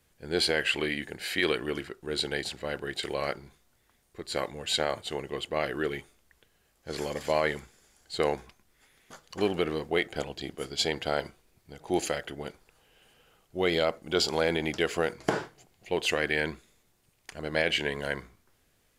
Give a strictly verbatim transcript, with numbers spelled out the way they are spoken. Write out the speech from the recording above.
And this actually, you can feel it really resonates and vibrates a lot and puts out more sound. So when it goes by, it really has a lot of volume. So a little bit of a weight penalty, but at the same time, the cool factor went way up. It doesn't land any different, floats right in. I'm imagining I'm